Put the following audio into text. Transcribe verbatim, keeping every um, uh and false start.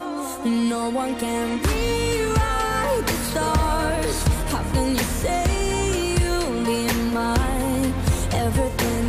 No one can rewrite the stars. How can you say you'll be mine? Everything